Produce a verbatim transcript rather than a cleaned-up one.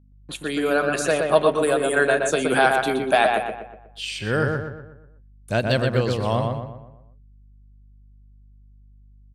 for you, and I'm going to say it publicly on the internet, so you have to back it. Sure. That, that never, never goes, goes wrong. wrong.